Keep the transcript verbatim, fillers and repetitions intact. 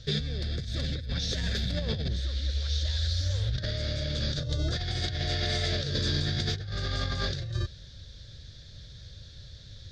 So here's my shattered throne. So here's my shattered throne. Away.